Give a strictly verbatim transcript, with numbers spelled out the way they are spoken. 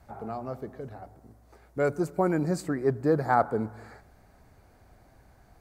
I don't know if it could happen. But at this point in history, it did happen.